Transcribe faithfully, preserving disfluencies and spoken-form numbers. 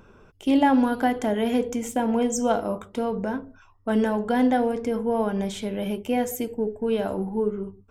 Kila mwaka tarehe tisa mwezi wa Oktoba, Wana-Uganda wote huwa wanasherehekea siku kuu ya uhuru.